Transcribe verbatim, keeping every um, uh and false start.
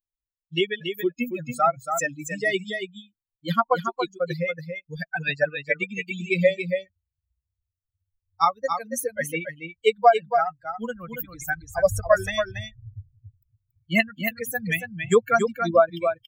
Level fourteen के अनुसार salary दी जाएगी। यहाँ पर यहाँ पर जो पद है वो है अनरिजर्व कैटेगरी के लिए है। आवेदन करने से पहले एक बार एक बार पूर्ण नोटिफिकेशन अवश्य पढ़ लें। यह नोटिफिकेशन में योग क्रांति परिवार